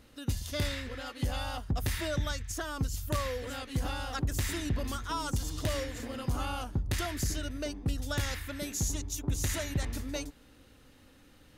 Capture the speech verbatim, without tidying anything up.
to the cane. When I be high, I feel like time is froze. When I be high, I can see but my eyes is closed. When I'm high, dumb shit'll make me laugh, and ain't shit you can say that can make